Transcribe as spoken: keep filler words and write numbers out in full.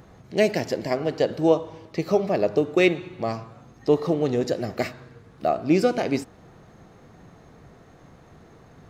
Ngay cả trận thắng và trận thua thì không phải là tôi quên mà tôi không có nhớ trận nào cả. Đó, lý do tại vì